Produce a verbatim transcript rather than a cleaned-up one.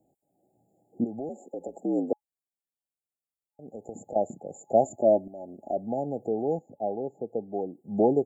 Любовь — это книга. Это сказка. Сказка — обман. Обман — это ложь, а ложь — это боль. Боль —